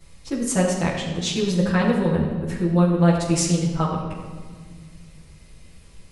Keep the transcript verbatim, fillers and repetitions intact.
to the satisfaction that she was the kind of woman with whom one would like to be seen in public.